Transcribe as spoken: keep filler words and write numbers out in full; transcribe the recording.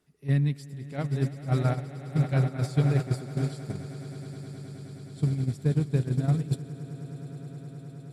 inextricable a la encarnación de Jesucristo. Su ministerio terrenal es